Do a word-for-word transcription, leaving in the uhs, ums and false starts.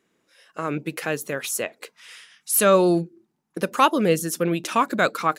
um, because they're sick. So the problem is, is when we talk about co-